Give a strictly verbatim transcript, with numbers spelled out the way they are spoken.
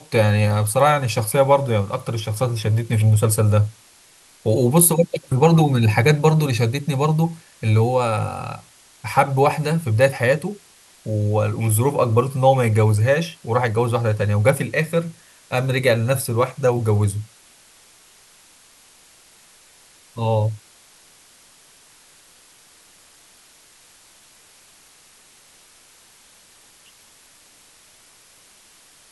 يعني بصراحة يعني الشخصية برضه يعني من أكتر الشخصيات اللي شدتني في المسلسل ده. و- وبص برضه برضه من الحاجات برضه اللي شدتني برضه اللي هو حب واحدة في بداية حياته، و- والظروف أجبرته إن هو ما يتجوزهاش وراح يتجوز واحدة تانية، وجا في الآخر قام رجع لنفس الواحدة واتجوزه. اه.